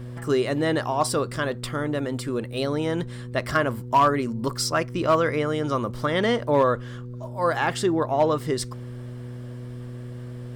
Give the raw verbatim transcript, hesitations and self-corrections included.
And then also it kind of turned him into an alien that kind of already looks like the other aliens on the planet, or or actually were all of his